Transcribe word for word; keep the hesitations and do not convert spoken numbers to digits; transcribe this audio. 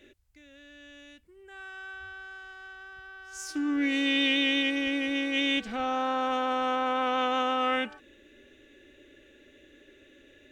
Good night, sweetheart.